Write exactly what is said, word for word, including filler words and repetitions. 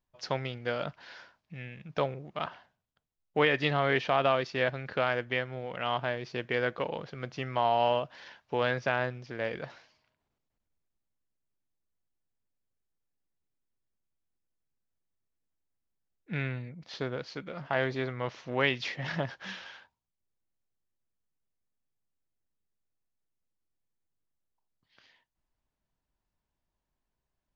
聪明的嗯动物吧。我也经常会刷到一些很可爱的边牧，然后还有一些别的狗，什么金毛、伯恩山之类的。嗯，是的，是的，还有一些什么抚慰犬。